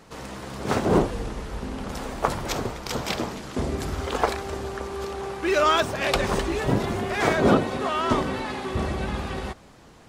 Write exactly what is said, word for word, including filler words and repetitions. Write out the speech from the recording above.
Violence é destino, é natural.